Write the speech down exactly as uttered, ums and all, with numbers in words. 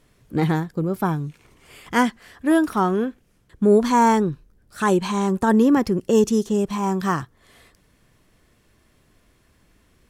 นะคะคุณผู้ฟังอ่ะเรื่องของหมูแพงไข่แพงตอนนี้มาถึง เอ ที เค แพงค่ะ